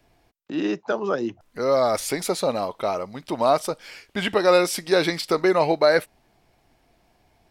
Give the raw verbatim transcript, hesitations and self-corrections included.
E estamos aí. Ah, sensacional, cara. Muito massa. Pedir pra galera seguir a gente também no arroba F